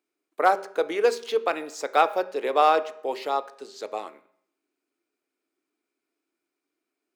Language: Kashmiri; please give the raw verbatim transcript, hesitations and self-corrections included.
پرٛٮ۪تھ قبیلس چھِ پنٕنۍ ثقافت، رٮ۪واج، پوشاک تہٕ زبان۔